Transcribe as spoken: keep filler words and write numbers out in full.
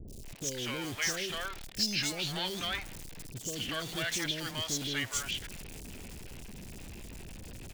So, so later start, Steve Love Night, start Black History Month, Savers.